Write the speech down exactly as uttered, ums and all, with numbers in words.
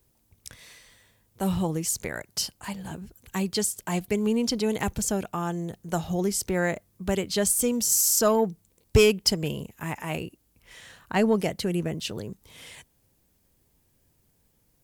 The Holy Spirit. I love, I just, I've been meaning to do an episode on the Holy Spirit, but it just seems so big to me. I, I, I will get to it eventually.